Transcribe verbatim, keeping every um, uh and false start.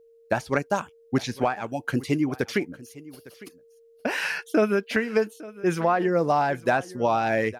That's what I thought, which That's is why I, I won't continue with the treatments. Continue with the treatments. So the treatments so the is treatments why you're alive. That's why, alive.